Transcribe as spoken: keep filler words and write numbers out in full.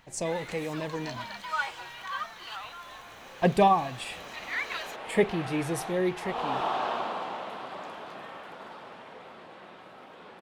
So, okay, you'll never know. A dodge. Tricky, Jesus, very tricky.